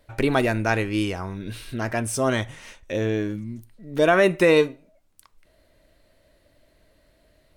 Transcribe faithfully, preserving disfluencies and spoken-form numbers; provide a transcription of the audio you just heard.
Prima di andare via, un, una canzone eh, veramente